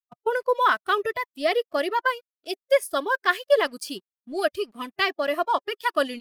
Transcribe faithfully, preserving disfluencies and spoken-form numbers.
ଆପଣଙ୍କୁ ମୋ ଆକାଉଣ୍ଟଟା ତିଆରି କରିବା ପାଇଁ ଏତେ ସମୟ କାହିଁକି ଲାଗୁଛି? ମୁଁ ଏଠି ଘଣ୍ଟାଏ ପରେ ହବ ଅପେକ୍ଷା କଲିଣି!